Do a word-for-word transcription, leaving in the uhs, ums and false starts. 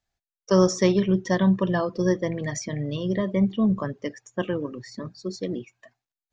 Todos ellos lucharon por la autodeterminación negra dentro de un contexto de revolución socialista.